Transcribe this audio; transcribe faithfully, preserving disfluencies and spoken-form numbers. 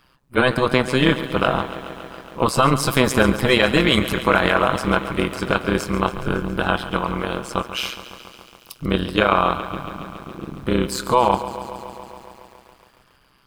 Vi har inte gått in så djupt på det. Och sen så finns det en tredje vinkel på det här hela som är politiskt. Att det är som att det här skulle vara med en sorts miljöbudskap.